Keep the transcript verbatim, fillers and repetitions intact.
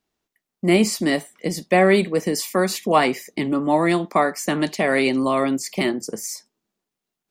Naismith is buried with his first wife in Memorial Park Cemetery in Lawrence, Kansas.